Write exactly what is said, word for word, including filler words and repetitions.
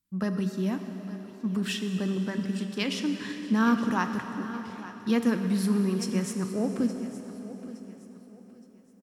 бэ бэ е, бывший Bang Bang Education, на кураторку. И это безумно интересный опыт.